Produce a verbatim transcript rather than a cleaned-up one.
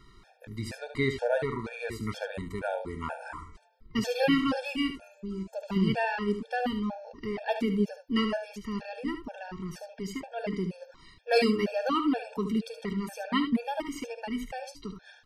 diciendo que Soraya Rodríguez no se había enterado de nada. La señora Rodríguez, mi compañera diputada, no eh, ha entendido nada de esta realidad, por la razón que sea, no la ha entendido. No hay un mediador, no hay un conflicto internacional, no hay nada que se le parezca a esto.